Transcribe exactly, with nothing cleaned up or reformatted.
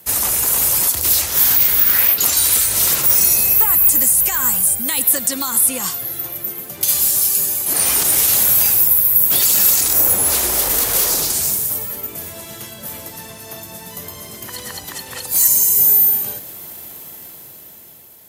Back to the skies, Knights of Demacia!